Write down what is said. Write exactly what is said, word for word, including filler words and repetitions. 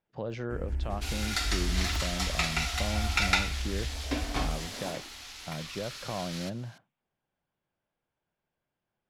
Pleasure of talking to a new friend on the phone tonight here. Uh, we've got uh, Jeff calling in.